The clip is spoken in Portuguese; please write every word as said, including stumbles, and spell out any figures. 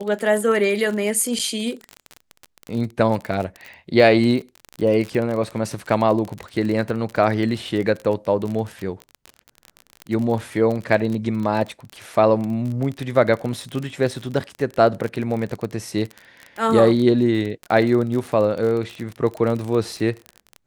atrás da orelha, eu nem assisti. Então, cara, e aí, e aí que o negócio começa a ficar maluco, porque ele entra no carro e ele chega até o tal do Morfeu. E o Morfeu é um cara enigmático que fala muito devagar, como se tudo tivesse tudo arquitetado para aquele momento acontecer. E Aham. aí ele, aí o Neil fala, eu estive procurando você